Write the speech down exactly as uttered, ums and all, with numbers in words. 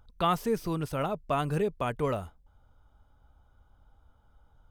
कांसे सोनसळा Panghare पाटोळा।